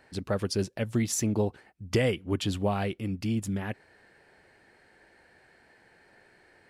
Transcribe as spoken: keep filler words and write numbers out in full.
and preferences every single day, which is why Indeed's match